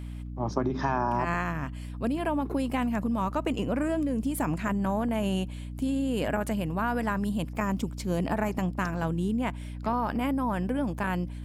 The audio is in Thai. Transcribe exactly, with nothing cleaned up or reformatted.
อ๋อสวัสดีครับค่ะวันนี้เรามาคุยกันค่ะคุณหมอก็เป็นอีกเรื่องนึงที่สำคัญเนาะในที่เราจะเห็นว่าเวลามีเหตุการณ์ฉุกเฉินอะไรต่างๆเหล่านี้เนี่ยก็แน่นอนเรื่องของการ